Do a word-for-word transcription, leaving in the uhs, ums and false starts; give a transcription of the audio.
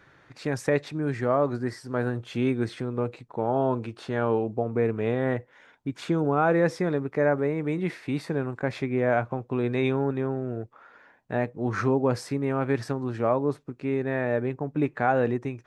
Tinha sete mil jogos desses mais antigos, tinha o Donkey Kong, tinha o Bomberman e tinha o Mario, e assim, eu lembro que era bem, bem difícil, né? Nunca cheguei a concluir nenhum, nenhum, é, o jogo assim, nenhuma versão dos jogos, porque, né, é bem complicado ali, tem que